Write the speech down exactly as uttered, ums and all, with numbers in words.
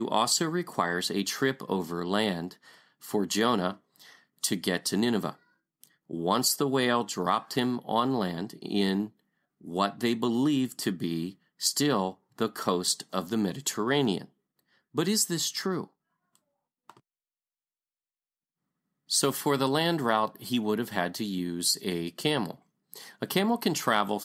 also requires a trip over land for Jonah to get to Nineveh. Once the whale dropped him on land in what they believed to be still the coast of the Mediterranean. But is this true? So for the land route, he would have had to use a camel. A camel can travel